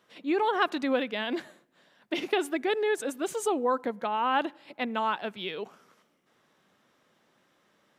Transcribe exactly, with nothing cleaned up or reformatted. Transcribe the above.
You don't have to do it again, because the good news is this is a work of God and not of you.